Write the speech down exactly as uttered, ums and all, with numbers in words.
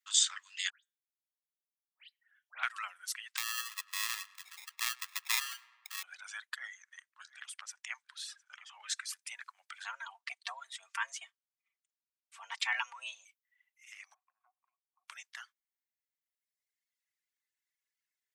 Pues algún día. Claro, la verdad es que yo también acerca de, de, pues, de los pasatiempos, de los hobbies que se tiene como persona o que tuvo en su infancia. Fue una charla muy eh, bonita.